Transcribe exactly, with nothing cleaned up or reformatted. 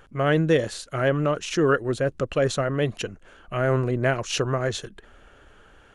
Mind this, I am not sure it was at the place I mention. I only now surmise it.